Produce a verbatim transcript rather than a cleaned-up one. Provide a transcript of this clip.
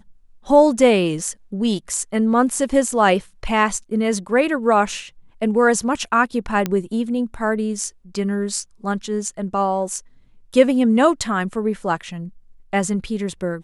Whole days, weeks, and months of his life passed in as great a rush and were as much occupied with evening parties, dinners, lunches, and balls, giving him no time for reflection, as in Petersburg.